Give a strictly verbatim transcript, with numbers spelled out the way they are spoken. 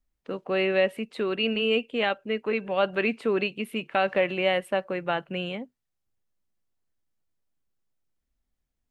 तो कोई वैसी चोरी नहीं है कि आपने कोई बहुत बड़ी चोरी किसी का कर लिया, ऐसा कोई बात नहीं है।